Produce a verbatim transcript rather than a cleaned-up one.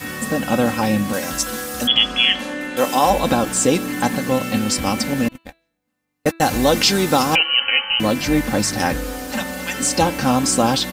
than other high-end brands. And they're all about safe, ethical, and responsible manufacturing. Get that luxury vibe, luxury price tag. Wins dot com slash